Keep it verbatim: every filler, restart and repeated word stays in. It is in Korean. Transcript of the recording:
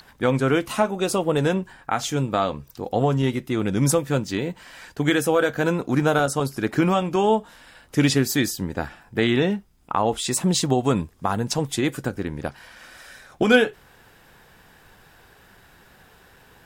명절을 타국에서 보내는 아쉬운 마음, 또 어머니에게 띄우는 음성편지, 독일에서 활약하는 우리나라 선수들의 근황도 들으실 수 있습니다. 내일 아홉 시 삼십오 분 많은 청취 부탁드립니다. 오늘